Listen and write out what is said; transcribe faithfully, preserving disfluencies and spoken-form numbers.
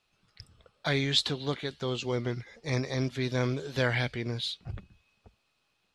I used to look at those women and envy them their happiness.